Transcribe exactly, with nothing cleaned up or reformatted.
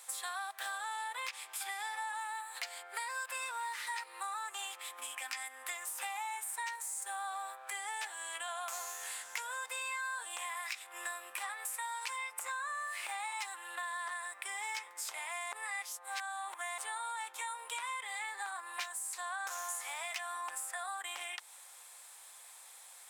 저 벌을 들어 멜로디와 하모니 네가 만든 세상 속으로 오디오야 넌 감성을 더해 음악을 채워줘 외조의 경계를 넘어서 새로운 소리를